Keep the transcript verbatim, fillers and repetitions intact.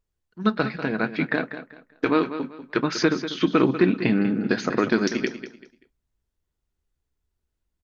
Una tarjeta gráfica te va, te va a ser súper útil en desarrollo de video.